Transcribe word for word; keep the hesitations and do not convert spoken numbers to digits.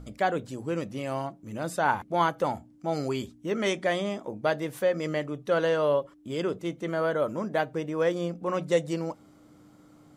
ikaro jiwenu dion minosa poaton monwe ye me kayin ogbade fe mi medu tole yo ye ro tete mewero nu dagbedi weyin bono jejinu